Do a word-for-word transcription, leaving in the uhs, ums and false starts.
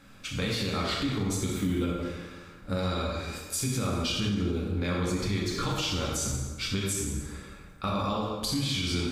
Schwäche, Erstickungsgefühle, äh, Zittern, Schwindel, Nervosität, Kopfschmerzen, Schwitzen, aber auch psychische Symptome.